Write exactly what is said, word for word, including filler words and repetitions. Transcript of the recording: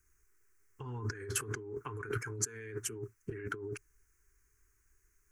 어, 네, 저도 아무래도 경제 쪽 일도